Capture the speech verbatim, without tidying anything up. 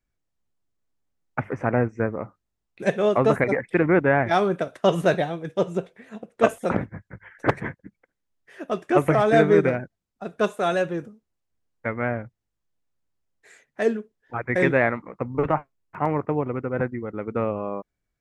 افقس عليها ازاي بقى؟ اللي هو قصدك أجي تكسر. اشتري بيضه يا يعني؟ عم انت بتهزر، يا عم بتهزر. أه. هتكسر. هتكسر قصدك عليها اشتري بيضه بيضه. يعني؟ هتكسر عليها بيضه. تمام. حلو. بعد حلو. كده يعني، طب بيضه حمرا طب ولا بيضه بلدي ولا بيضه